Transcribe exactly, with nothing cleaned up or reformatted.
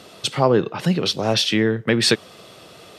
It was probably, I think it was last year, maybe six